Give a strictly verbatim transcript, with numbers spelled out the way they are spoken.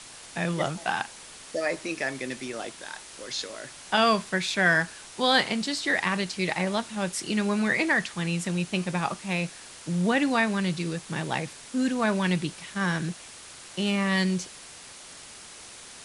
I love that. So I think I'm gonna be like that for sure. Oh, for sure. Well, and just your attitude. I love how it's, you know, when we're in our twenties and we think about, okay, what do I want to do with my life? Who do I want to become? And